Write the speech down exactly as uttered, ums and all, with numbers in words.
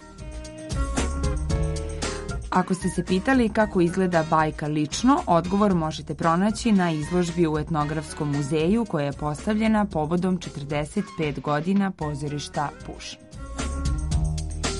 Ako ste se pitali kako izgleda bajka lično, odgovor možete pronaći na izložbi u Etnografskom muzeju koja je postavljena povodom četrdeset pet godina pozorišta Puš.